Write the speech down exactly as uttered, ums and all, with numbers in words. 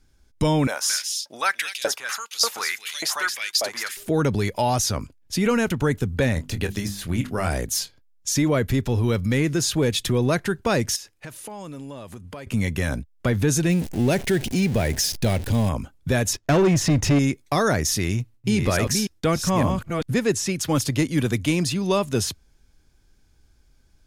Bonus. Lectric has purposefully priced their bikes to be affordably awesome, so you don't have to break the bank to get these sweet rides. See why people who have made the switch to electric bikes have fallen in love with biking again by visiting lectric e bikes dot com. That's L E C T R I C e bikes dot com. Vivid Seats wants to get you to the games you love this